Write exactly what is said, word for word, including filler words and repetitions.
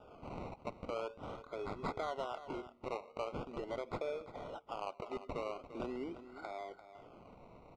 Tak zůstává i pro další generace a to už není.